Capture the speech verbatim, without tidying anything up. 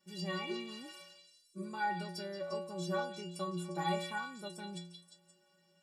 zijn. Mm-hmm. Maar dat er, ook al zou dit dan voorbij gaan, dat er